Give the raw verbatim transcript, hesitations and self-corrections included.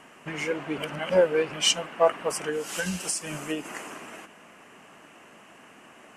Unusual behavior: Aviation Park was reopened the same week.